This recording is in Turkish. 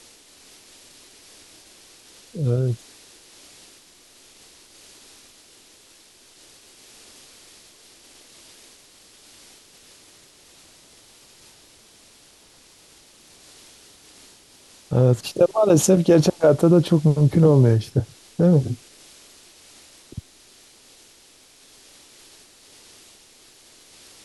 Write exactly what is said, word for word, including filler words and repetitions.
Evet. Evet işte maalesef gerçek hayatta da çok mümkün olmuyor işte. Değil mi?